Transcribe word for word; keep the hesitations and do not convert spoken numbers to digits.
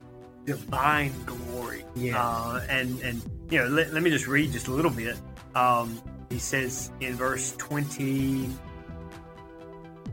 divine glory. Yeah. Uh, and, and, you know, let, let me just read just a little bit. Um, he says in verse twenty,